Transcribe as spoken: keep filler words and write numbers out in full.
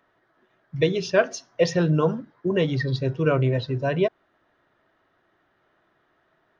Belles Arts és el nom una llicenciatura universitària